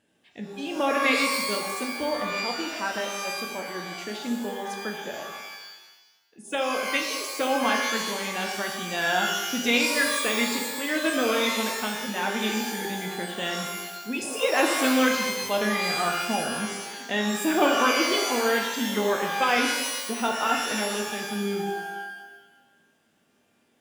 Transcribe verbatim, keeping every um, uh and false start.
And be motivated to build simple and healthy habits that support your nutrition goals for good. So thank you so much for joining us, Martina. Today we're excited to clear the noise when it comes to navigating food and nutrition. We see it as similar to decluttering our homes. And so we're looking forward to your advice to help us and our listeners move